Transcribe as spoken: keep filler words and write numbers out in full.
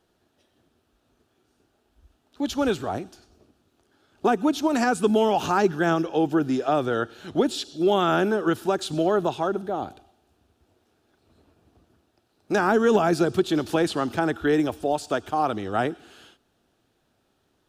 Which one is right? Like, which one has the moral high ground over the other? Which one reflects more of the heart of God? Now, I realize I put you in a place where I'm kind of creating a false dichotomy, right?